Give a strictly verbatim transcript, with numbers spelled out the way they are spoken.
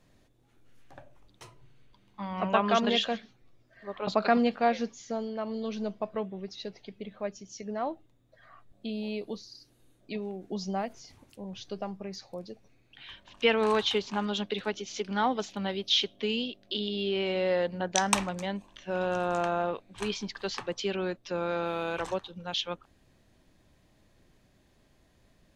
А пока, мне, решить... а пока мне кажется, нам нужно попробовать все-таки перехватить сигнал и, уз... и узнать, что там происходит. В первую очередь нам нужно перехватить сигнал, восстановить щиты и на данный момент э, выяснить, кто саботирует э, работу нашего.